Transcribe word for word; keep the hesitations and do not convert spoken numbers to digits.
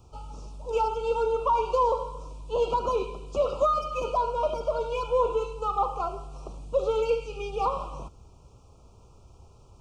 Я за него не пойду. И никакой Чайковский со мной от этого не будет, но, Макар, пожалейте меня.